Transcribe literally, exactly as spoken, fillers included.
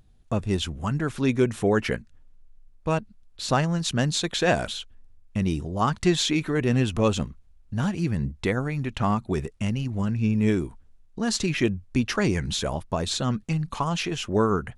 of his wonderfully good fortune. But silence meant success, and he locked his secret in his bosom, not even daring to talk with anyone he knew, lest he should betray himself by some incautious word.